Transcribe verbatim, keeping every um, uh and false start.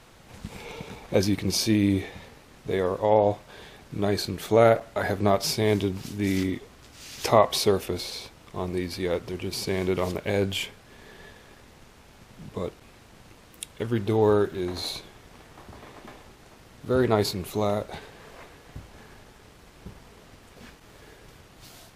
As you can see, they are all nice and flat. I have not sanded the top surface on these yet. They're just sanded on the edge. But every door is very nice and flat.